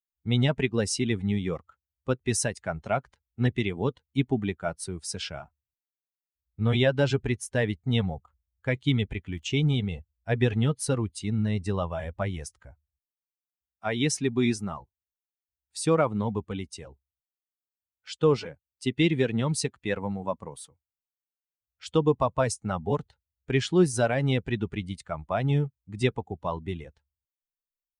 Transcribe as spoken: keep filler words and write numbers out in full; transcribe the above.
Меня пригласили в Нью-Йорк подписать контракт на перевод и публикацию в США. Но я даже представить не мог, какими приключениями обернется рутинная деловая поездка. А если бы и знал, все равно бы полетел. Что же, теперь вернемся к первому вопросу. Чтобы попасть на борт, пришлось заранее предупредить компанию, где покупал билет.